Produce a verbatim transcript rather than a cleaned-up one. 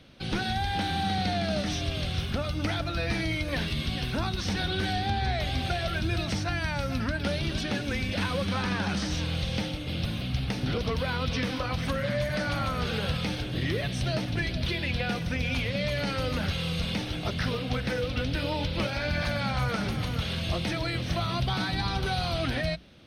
Unraveling, unsettling, very little sand remains in the hourglass. Look around you, my friend, it's the beginning of the end. Could we build a new plan, or do we fall by our own head?